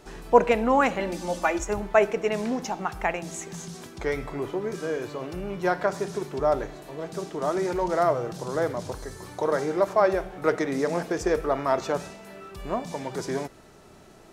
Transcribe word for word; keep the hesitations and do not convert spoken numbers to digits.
porque no es el mismo país, es un país que tiene muchas más carencias. Que incluso son ya casi estructurales, son estructurales y es lo grave del problema, porque corregir la falla requeriría una especie de plan Marshall, ¿no? Como que si